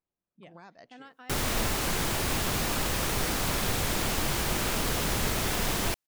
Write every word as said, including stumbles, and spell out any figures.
yeah. grab at and you. I, I